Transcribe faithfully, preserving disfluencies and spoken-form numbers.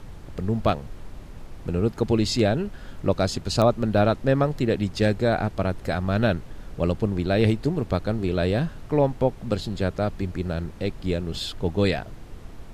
penumpang. Menurut kepolisian, lokasi pesawat mendarat memang tidak dijaga aparat keamanan, walaupun wilayah itu merupakan wilayah kelompok bersenjata pimpinan Egyanus Kogoya.